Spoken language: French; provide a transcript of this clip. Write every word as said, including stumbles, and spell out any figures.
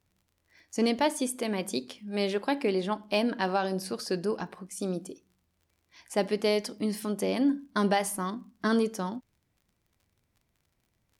Ce n'est pas systématique, mais je crois que les gens aiment avoir une source d'eau à proximité. Ça peut être une fontaine, un bassin, un étang.